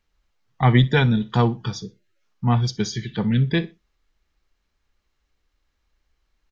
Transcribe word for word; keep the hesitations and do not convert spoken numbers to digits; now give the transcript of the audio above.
Habita en el Cáucaso, más específicamente